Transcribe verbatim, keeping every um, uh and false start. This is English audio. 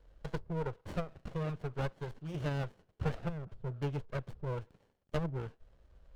episode of Top ten for Breakfast. We have perhaps our biggest episode ever